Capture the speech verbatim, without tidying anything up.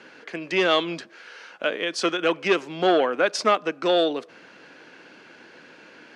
condemned uh, so that they'll give more. That's not the goal of